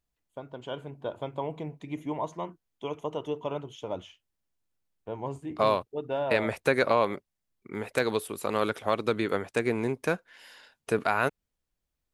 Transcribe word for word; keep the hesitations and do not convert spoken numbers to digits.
فانت مش عارف انت، فانت ممكن تيجي في يوم اصلا تقعد فتره طويله قرار انت ما بتشتغلش. فاهم قصدي؟ اه، الموضوع هي ده. محتاجة اه م- محتاجة. بص بص انا اقول لك الحوار ده بيبقى محتاج ان انت تبقى